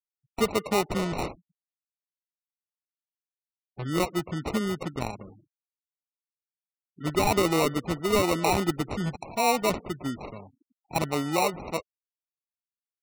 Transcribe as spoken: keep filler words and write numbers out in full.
difficulties, and yet we continue to gather. We gather, Lord, because we are reminded that you have called us to do so out of a love for